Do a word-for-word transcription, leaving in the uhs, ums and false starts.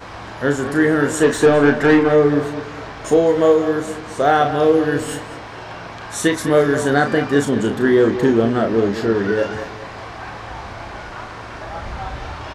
There's the three hundred six cylinder, three motors, four motors, five motors, six motors, and I think this one's a three oh two. I'm not really sure yet.